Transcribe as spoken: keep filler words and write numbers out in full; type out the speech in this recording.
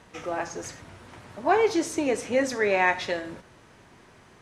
The glasses. What did you see as his reaction?